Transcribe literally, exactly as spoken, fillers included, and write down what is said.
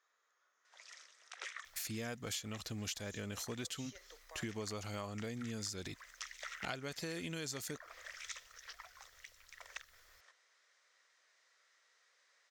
فیت و شناخت مشتریان خودتون توی بازارهای آنلاین نیاز دارید. البته اینو اضافه